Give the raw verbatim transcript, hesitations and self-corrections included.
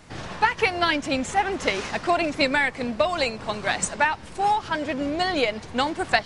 Back in nineteen seventy, according to the American Bowling Congress, about four hundred million non-professional